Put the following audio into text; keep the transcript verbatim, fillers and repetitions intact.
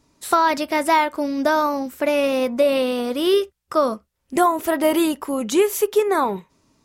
Pode casar com Dom Frederico? Dom Frederico disse que não.